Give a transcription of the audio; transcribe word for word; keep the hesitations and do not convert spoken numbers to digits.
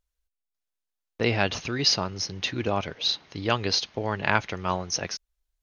They had three sons and two daughters, the youngest born after Malin's exile.